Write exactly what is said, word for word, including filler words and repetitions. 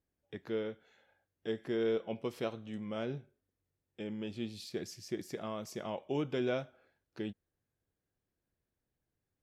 et que et que on peut faire du mal, et mais c'est c'est c'est un c'est un au-delà que